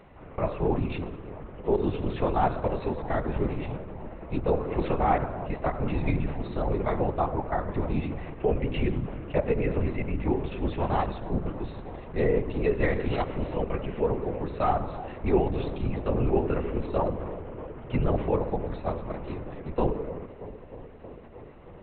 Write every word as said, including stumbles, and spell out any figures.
para a sua origem, todos os funcionários para os seus cargos de origem. Então, o funcionário que está com desvio de função, ele vai voltar para o cargo de origem. Foi um pedido que até mesmo recebi de outros funcionários públicos é, que exercem a função para que foram concursados e outros que estão em outra função que não foram concursados para aquilo. Então,